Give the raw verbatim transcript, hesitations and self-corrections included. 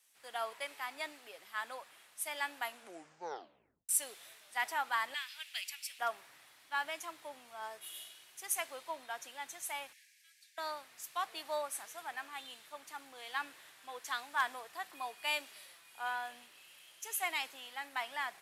Từ đầu tên cá nhân biển Hà Nội, xe lăn bánh bún sử, giá chào bán là hơn bảy trăm triệu đồng. Và bên trong cùng uh, chiếc xe cuối cùng đó chính là chiếc xe Sportivo sản xuất vào năm hai nghìn không trăm mười lăm, màu trắng và nội thất màu kem. Uh, chiếc xe này thì lăn bánh là